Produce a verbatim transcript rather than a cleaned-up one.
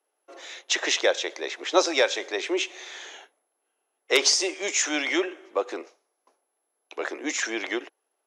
çıkış gerçekleşmiş. Nasıl gerçekleşmiş? Eksi üç virgül bakın bakın üç virgül